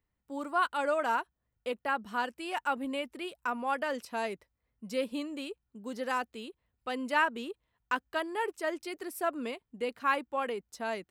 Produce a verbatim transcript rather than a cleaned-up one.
पूर्वा अरोड़ा एकटा भारतीय अभिनेत्री आ मॉडल छथि जे हिन्दी, गुजराती, पंजाबी आ कन्नड़ चलचित्रसबमे देखाइ पड़ैत छथि।